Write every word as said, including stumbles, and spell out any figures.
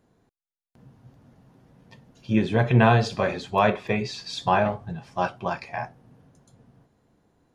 He is recognized by his wide face, smile, and a flat black hat.